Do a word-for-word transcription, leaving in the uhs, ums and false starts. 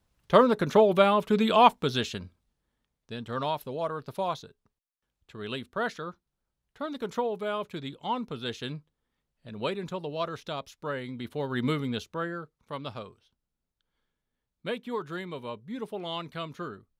Turn the control valve to the off position. Then turn off the water at the faucet. To relieve pressure, turn the control valve to the on position and wait until the water stops spraying before removing the sprayer from the hose. Make your dream of a beautiful lawn come true